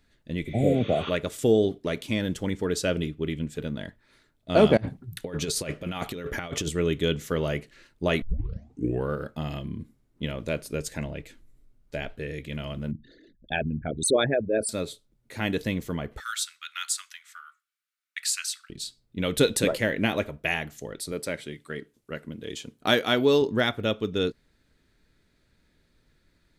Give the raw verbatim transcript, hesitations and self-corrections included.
and you could oh, okay. like a full like Canon twenty-four to seventy would even fit in there. Um, okay. Or just like binocular pouch is really good for like light, or um, you know, that's that's kind of like that big, you know, and then admin pouches. So I have that kind of thing for my person, but not something for accessories, you know, to, to right. carry, not like a bag for it. So that's actually a great recommendation. I, I will wrap it up with the